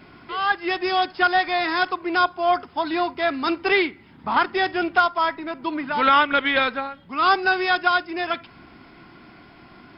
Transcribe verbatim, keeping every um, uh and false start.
आज यदि वो चले गए हैं तो बिना पोर्टफोलियो के मंत्री भारतीय जनता पार्टी में दुम हिला। गुलाम नबी आजाद गुलाम नबी आजाद जी ने रखे।